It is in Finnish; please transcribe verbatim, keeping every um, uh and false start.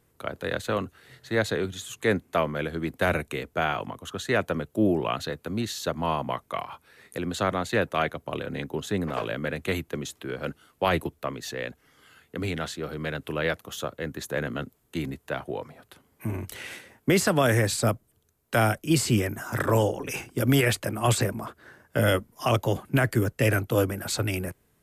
asiakkaita. Ja se, on, se jäsenyhdistyskenttä on meille hyvin tärkeä pääoma, koska sieltä me kuullaan se, että missä maa makaa. Eli me saadaan sieltä aika paljon niin kuin signaaleja meidän kehittämistyöhön, vaikuttamiseen ja mihin asioihin meidän tulee jatkossa entistä enemmän kiinnittää huomiota. Hmm. Missä vaiheessa tämä isien rooli ja miesten asema ö, alkoi näkyä teidän toiminnassa niin, että